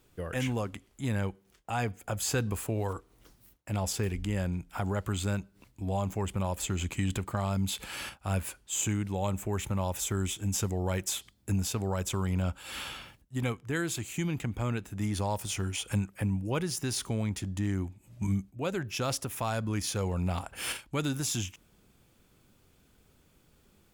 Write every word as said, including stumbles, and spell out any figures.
And look, you know, I've I've said before, and I'll say it again, I represent law enforcement officers accused of crimes. I've sued law enforcement officers in civil rights in the civil rights arena. You know, there is a human component to these officers, and, and what is this going to do, whether justifiably so or not, whether this is